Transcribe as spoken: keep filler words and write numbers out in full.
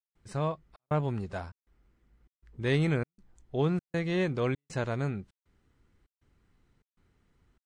에서 알아봅니다. 냉이는 온 세계에 널리 자라는